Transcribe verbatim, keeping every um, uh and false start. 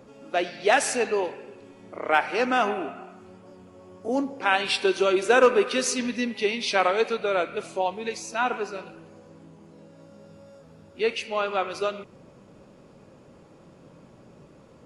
و یصل رحمه، اون پنج تا جایزه رو به کسی میدیم که این شرایط رو دارد، به فامیلش سر بزنه. یک ماه رمضان